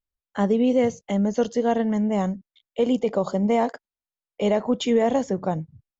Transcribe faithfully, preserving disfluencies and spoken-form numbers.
Adibidez, hemezortzigarren mendean, eliteko jendeak erakutsi beharra zeukan.